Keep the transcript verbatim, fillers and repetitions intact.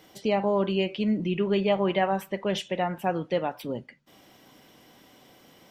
garestiago horiekin diru gehiago irabazteko esperantza dute batzuek.